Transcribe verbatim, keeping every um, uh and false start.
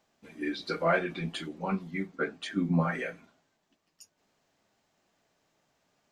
is divided into one yup and two mayan.